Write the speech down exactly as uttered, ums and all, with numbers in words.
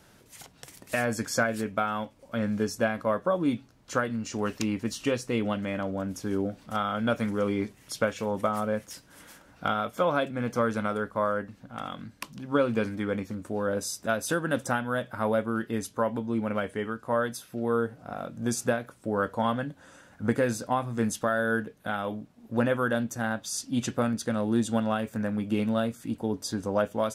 as excited about in this deck are probably Triton Shore Thief. It's just a one mana one two. Uh, nothing really special about it. Uh, Fellhide Minotaur is another card. Um, it really doesn't do anything for us. Uh, Servant of Tymaret, however, is probably one of my favorite cards for uh, this deck for a common, because off of Inspired, uh, whenever it untaps, each opponent's going to lose one life, and then we gain life equal to the life lost